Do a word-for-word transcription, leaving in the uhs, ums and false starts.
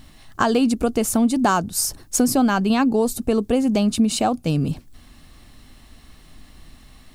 a Lei de Proteção de Dados, sancionada em agosto pelo presidente Michel Temer.